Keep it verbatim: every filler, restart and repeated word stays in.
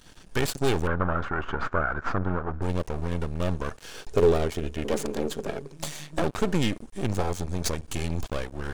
Basically, a randomizer is just that. It's something that will bring up a random number that allows you to do different things with that. Now, it could be involved in things like gameplay, where